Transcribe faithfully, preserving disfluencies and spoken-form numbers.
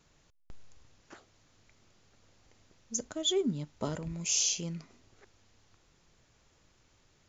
закажи мне пару мужчин